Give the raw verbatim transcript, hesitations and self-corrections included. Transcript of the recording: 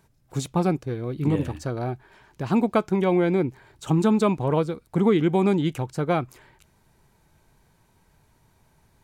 구십 퍼센트예요. 임금 네. 격차가. 근데 한국 같은 경우에는 점점점 벌어져. 그리고 일본은 이 격차가